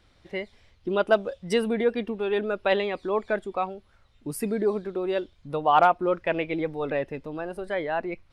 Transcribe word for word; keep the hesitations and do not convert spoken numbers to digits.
थे कि मतलब जिस वीडियो की ट्यूटोरियल मैं पहले ही अपलोड कर चुका हूँ उसी वीडियो को ट्यूटोरियल दोबारा अपलोड करने के लिए बोल रहे थे। तो मैंने सोचा यार ये